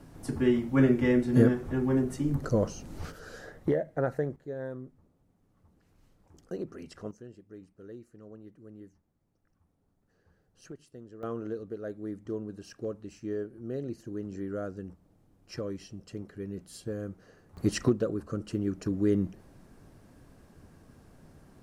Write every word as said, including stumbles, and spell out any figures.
to be winning games in, yep. a, in a winning team. Of course. Yeah, and I think um, I think it breeds confidence, it breeds belief. You know, when you when you've switched things around a little bit like we've done with the squad this year, mainly through injury rather than choice and tinkering. It's um, it's good that we've continued to win